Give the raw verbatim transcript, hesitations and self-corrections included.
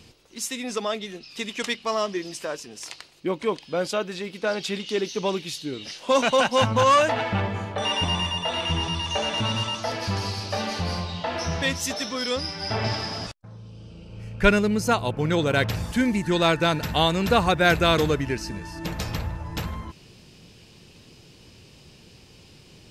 İstediğiniz zaman gelin. Kedi köpek falan verin isterseniz. Yok yok, ben sadece iki tane çelik yelekli balık istiyorum. Pet City buyurun. Kanalımıza abone olarak tüm videolardan anında haberdar olabilirsiniz.